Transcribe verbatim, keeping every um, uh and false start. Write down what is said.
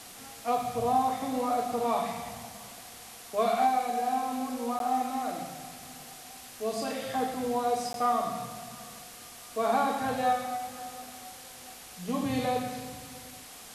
أفراح وأتراح، وآلام وآمال، وصحة وأسقام. وهكذا جبلت